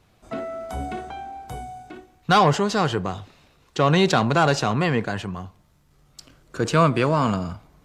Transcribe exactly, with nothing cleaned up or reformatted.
拿我说笑是吧？找那些长不大的小妹妹干什么？可千万别忘了，